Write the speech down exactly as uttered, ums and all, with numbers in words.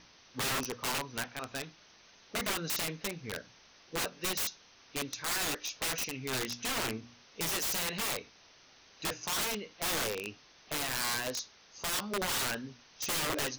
rows or columns and that kind of thing. We're doing the same thing here. What this entire expression here is doing is it's saying, hey, define A as from one to as